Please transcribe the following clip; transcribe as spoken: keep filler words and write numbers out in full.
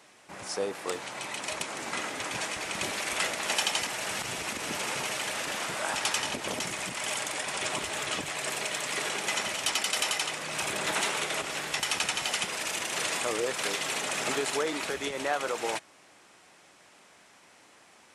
safely. Horrific. I'm just waiting for the inevitable.